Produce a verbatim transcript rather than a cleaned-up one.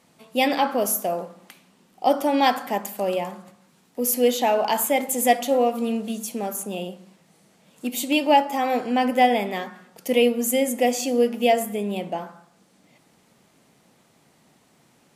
Jan Apostoł. Oto matka Twoja. Usłyszał, a serce zaczęło w nim bić mocniej. I przybiegła tam Magdalena, której łzy zgasiły gwiazdy nieba.